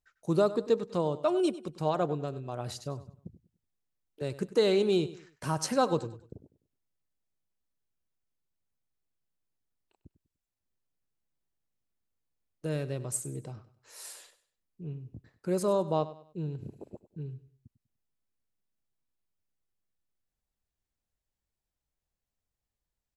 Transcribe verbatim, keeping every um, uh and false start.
고등학교 때부터 떡잎부터 알아본다는 말 아시죠? 네, 그때 이미 다 체가거든요. 네, 네, 맞습니다. 음, 그래서 막, 음, 음,